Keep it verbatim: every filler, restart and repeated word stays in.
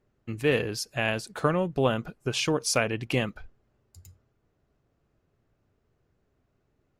Viz as Colonel Blimp the Short-Sighted Gimp.